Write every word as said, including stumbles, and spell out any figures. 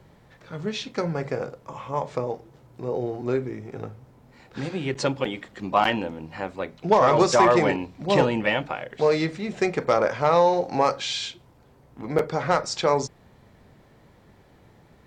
I wish she'd go make a, a heartfelt little movie, you know. Maybe at some point you could combine them and have, like, well, Charles I was Darwin thinking, well, killing vampires. Well, if you think about it, how much, perhaps Charles